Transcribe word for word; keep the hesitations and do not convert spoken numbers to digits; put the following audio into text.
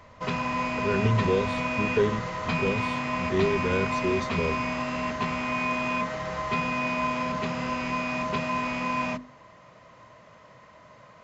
Running was futile because they were so small.